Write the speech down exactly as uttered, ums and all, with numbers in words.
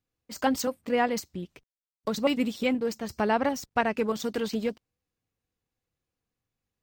Scansoft Real Speak. Os voy dirigiendo estas palabras para que vosotros y yo